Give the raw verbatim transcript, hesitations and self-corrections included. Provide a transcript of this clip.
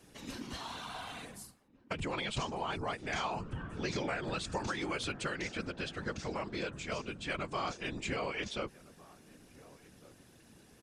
Joining us on the line right now, legal analyst, former U S attorney to the District of Columbia, Joe diGenova. And Joe, it's a